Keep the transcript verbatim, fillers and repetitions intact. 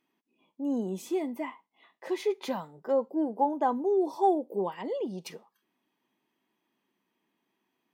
你现在可是整个故宫的幕后管理者。